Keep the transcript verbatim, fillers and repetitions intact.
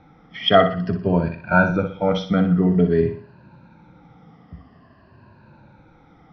shouted the boy as the horseman rode away.